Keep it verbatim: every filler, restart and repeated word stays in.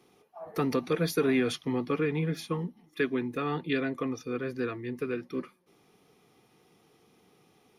Tanto Torres Ríos como Torre Nilsson frecuentaban y eran conocedores del ambiente del turf.